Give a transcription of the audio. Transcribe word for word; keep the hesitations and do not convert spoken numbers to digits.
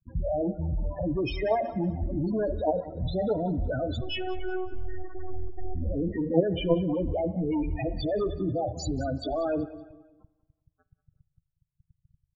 And, and the short, he went out several hundred thousand children. And the grandchildren went out and he had very few vaccines on time.